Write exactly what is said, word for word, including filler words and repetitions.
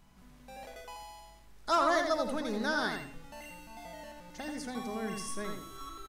Alright, level twenty-nine! Transy's trying to learn to sing.